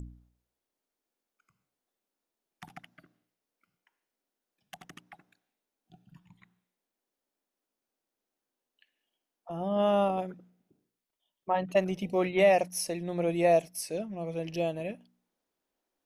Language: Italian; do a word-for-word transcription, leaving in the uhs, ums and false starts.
Ah, ma intendi tipo gli hertz, il numero di hertz? Una cosa del genere?